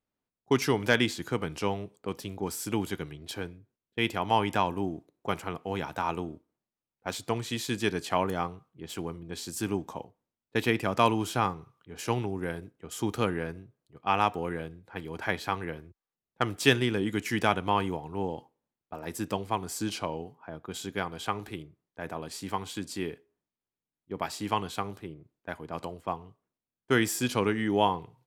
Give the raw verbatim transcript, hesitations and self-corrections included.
过去我们在历史课本中都听过丝路这个名称，这一条贸易道路贯穿了欧亚大陆，它是东西世界的桥梁，也是文明的十字路口。在这一条道路上，有匈奴人，有粟特人，有阿拉伯人和犹太商人，他们建立了一个巨大的贸易网络，把来自东方的丝绸还有各式各样的商品带到了西方世界，又把西方的商品带回到东方。对于丝绸的欲望